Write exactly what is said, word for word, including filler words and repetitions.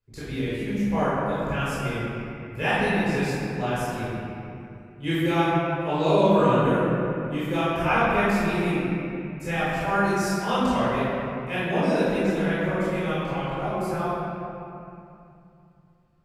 to be a huge part of passing game. That didn't exist last game. You've got a low over-under. You've got Kyle Peck needing to have targets on target. And one of the things their head coach came out and talked about was how